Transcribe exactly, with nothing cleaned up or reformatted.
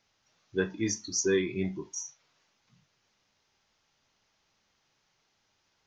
that is to say inputs.